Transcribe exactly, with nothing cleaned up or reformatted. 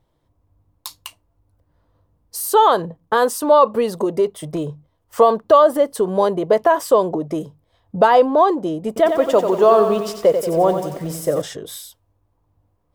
sun and small breeze go dey today. From Thursday to Monday, better sun go dey. By Monday, the temperature go don reach thirty-one degrees Celsius.